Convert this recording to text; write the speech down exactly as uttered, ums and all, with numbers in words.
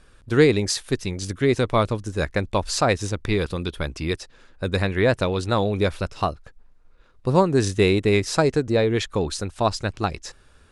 The railings, fittings, the greater part of the deck and top side disappeared on the twentieth, and the Henrietta was now only a flat hulk. But on this day they sighted the Irish coast and Fastnet Light.